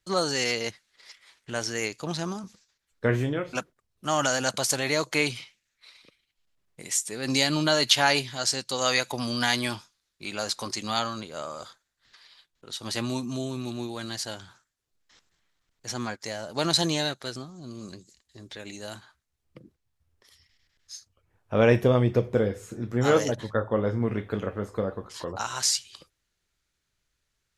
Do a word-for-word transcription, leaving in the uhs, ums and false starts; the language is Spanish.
Las de, las de, ¿cómo se llama? Carl junior La- no, la de la pastelería, ok. Este, vendían una de chai hace todavía como un año y la descontinuaron y ah, pero se me hacía muy, muy, muy, muy buena esa, esa malteada. Bueno, esa nieve, pues, ¿no? En, en- en realidad. A ver, ahí te va mi top tres. El A primero es ver. la Coca-Cola. Es muy rico el refresco de la Coca-Cola. Ah, sí.